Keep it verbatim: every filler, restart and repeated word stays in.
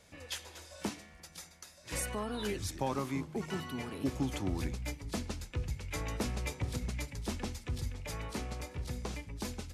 Sporovi, Sporovi u kulturi. U kulturi.